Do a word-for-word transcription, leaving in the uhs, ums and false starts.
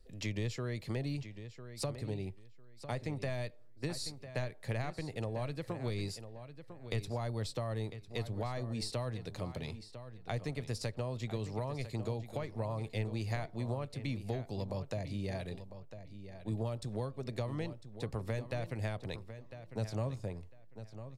Judiciary Committee, Judiciary Subcommittee. Subcommittee. I think that this think that, that could happen in a lot of different ways. In a lot of different ways. It's why we're starting. It's why, it's why starting, we started the company. Started the I think company. If this technology goes wrong, it can go quite wrong, and we have we want to be vocal about that. He added. We want to work with the government to prevent that from happening. That's another thing. That's another.